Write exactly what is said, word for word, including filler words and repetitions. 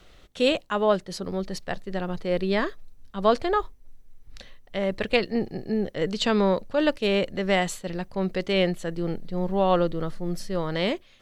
che a volte sono molto esperti della materia, a volte no. Eh, perché n- n- diciamo quello che deve essere la competenza di un, di un ruolo, di una funzione,